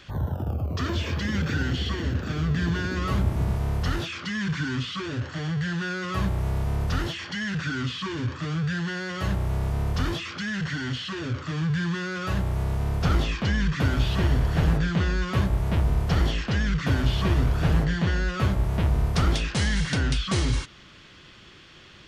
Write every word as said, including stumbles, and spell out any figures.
This D J so funky, man. This D J so funky, man. This D J so funky, man. This D J so funky, man. This D J so funky, man. This D J so funky, man. This D J so